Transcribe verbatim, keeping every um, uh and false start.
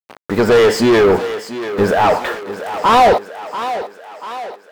because A S U is out. Out!